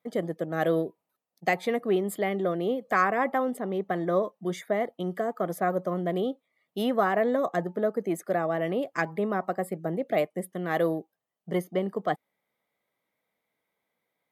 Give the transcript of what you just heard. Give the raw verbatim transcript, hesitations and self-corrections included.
చెందుతున్నారు. దక్షిణ క్వీన్స్లాండ్లోని తారా టౌన్ సమీపంలో బుష్ఫైర్ ఇంకా కొనసాగుతోందని, ఈ వారంలో అదుపులోకి తీసుకురావాలని అగ్నిమాపక సిబ్బంది ప్రయత్నిస్తున్నారు. బ్రిస్బెన్కు